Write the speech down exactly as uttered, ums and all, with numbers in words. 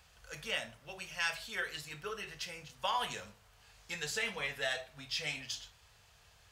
again, what we have here is the ability to change volume in the same way that we changed